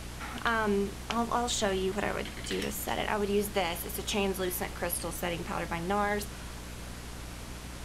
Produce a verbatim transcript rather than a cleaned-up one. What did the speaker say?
Um, I'll, I'll show you what I would do to set it. I would use this. It's a translucent crystal setting powder by NARS.